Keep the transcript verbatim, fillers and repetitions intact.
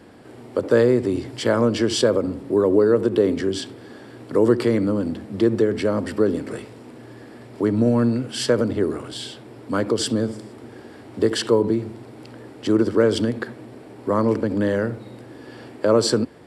But they, the Challenger seven, were aware of the dangers and overcame them and did their jobs brilliantly. We mourn seven heroes: Michael Smith, Dick Scobie, Judith Resnick, Ronald McNair, Ellison